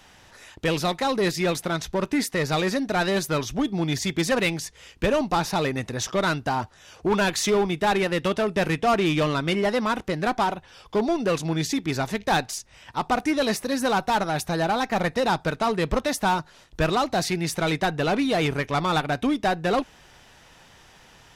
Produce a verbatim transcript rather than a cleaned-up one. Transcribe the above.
Pels alcaldes i els transportistes a les entrades dels vuit municipis ebrencs per on passa l'N tres cents quaranta. Una acció unitària de tot el territori i on l'Ametlla de Mar prendrà part com un dels municipis afectats. A partir de les tres de la tarda es tallarà la carretera per tal de protestar per l'alta sinistralitat de la via i reclamar la gratuïtat de l'autonomia.